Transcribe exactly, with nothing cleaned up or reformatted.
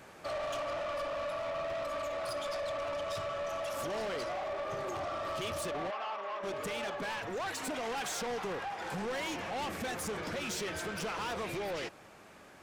Floyd keeps it one-on-one with Dana Batt. Works to the left shoulder. Great offensive patience from Jahaiva Floyd.